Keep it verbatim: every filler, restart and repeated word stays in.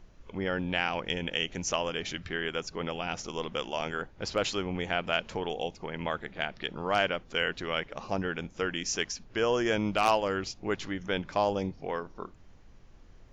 we are now in a consolidation period that's going to last a little bit longer, especially when we have that total altcoin market cap getting right up there to like one hundred thirty-six billion dollars, which we've been calling for for